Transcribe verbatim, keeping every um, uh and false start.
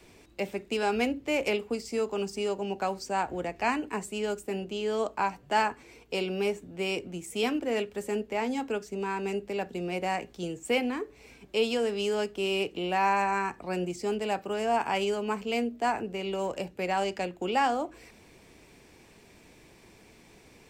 Efectivamente, el juicio conocido como causa Huracán ha sido extendido hasta el mes de diciembre del presente año, aproximadamente la primera quincena, ello debido a que la rendición de la prueba ha ido más lenta de lo esperado y calculado.